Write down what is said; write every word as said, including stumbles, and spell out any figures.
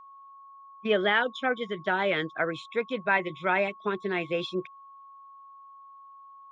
The allowed charges of dyons are restricted by the Dirac quantization.